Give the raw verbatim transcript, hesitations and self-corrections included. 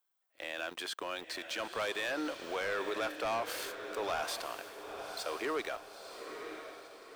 And I'm just going to jump right in where we left off the last time. So here we go.